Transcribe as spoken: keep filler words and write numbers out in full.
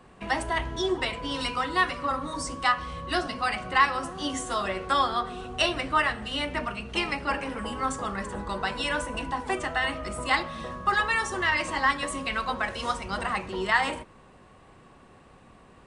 Va a estar imperdible con la mejor música, los mejores tragos y sobre todo el mejor ambiente, porque qué mejor que reunirnos con nuestros compañeros en esta fecha tan especial, por lo menos una vez al año si es que no compartimos en otras actividades.